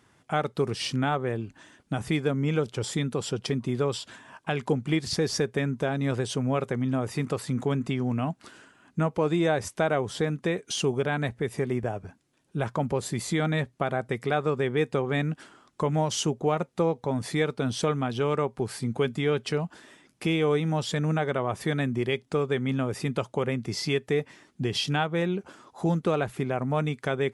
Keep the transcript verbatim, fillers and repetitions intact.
Arthur Schnabel, nacido en mil ochocientos ochenta y dos, al cumplirse setenta años de su muerte en mil novecientos cincuenta y uno, no podía estar ausente su gran especialidad, las composiciones para teclado de Beethoven, como su cuarto concierto en sol mayor opus cincuenta y ocho, que oímos en una grabación en directo de mil novecientos cuarenta y siete de Schnabel junto a la Filarmónica de